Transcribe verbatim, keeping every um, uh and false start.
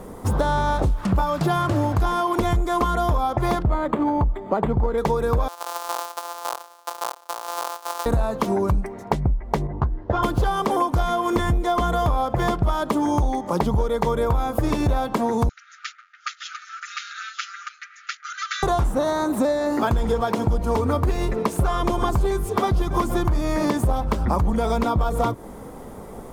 Star, pauchamu kaunenge waro wa pepa tu. Patu kore kore wa rachun. Pauchamu kaunenge waro wa pepa tu. Patu kore kore wa fira tu. Senze manenge vachikutu unopi samu ma streets vachikusimbisa hakuna kana basa